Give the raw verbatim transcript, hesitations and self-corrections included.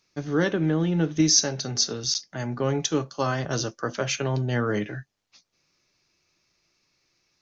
I've read a million of these sentences. I am going to apply as a professional narrator.